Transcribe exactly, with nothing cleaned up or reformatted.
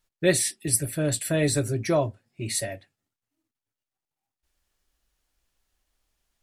"This is the first phase of the job," he said.